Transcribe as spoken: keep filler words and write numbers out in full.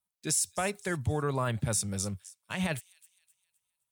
Despite their borderline pessimism, I had